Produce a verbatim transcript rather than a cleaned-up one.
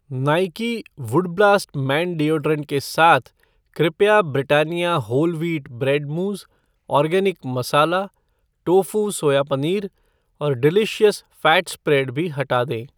Nike wood blast man deodorant के साथ, कृपया ब्रिटानिया होल व्हीट ब्रेड मूज़, ऑर्गेनिक मसाला tofu soya paneer और डिलीशियस फ़ैट स्प्रेड भी हटा दें।